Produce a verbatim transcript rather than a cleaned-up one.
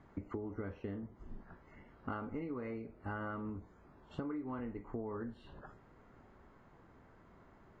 full dress in. Um, anyway, um, somebody wanted the chords.